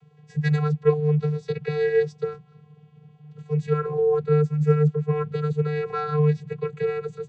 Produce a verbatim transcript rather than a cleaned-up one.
Si tiene más preguntas acerca de esta función u otras funciones, por favor, danos una llamada o visite cualquiera de nuestras